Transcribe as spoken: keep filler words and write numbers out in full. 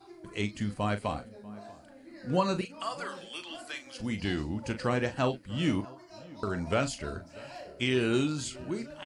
eight two five five. One of the other little things we do to try to help you, our investor, is we